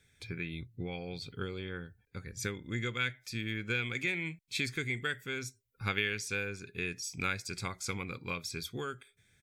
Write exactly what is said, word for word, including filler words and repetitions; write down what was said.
to the walls earlier. Okay, so we go back to them again. She's cooking breakfast. Javier says it's nice to talk to someone that loves his work.